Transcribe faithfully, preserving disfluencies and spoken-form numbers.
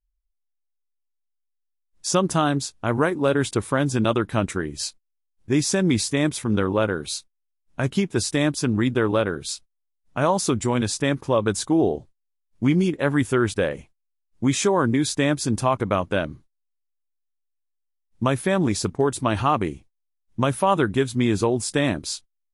Sometimes, I write letters to friends in other countries. They send me stamps from their letters. I keep the stamps and read their letters. I also join a stamp club at school. We meet every Thursday. We show our new stamps and talk about them. My family supports my hobby. My father gives me his old stamps.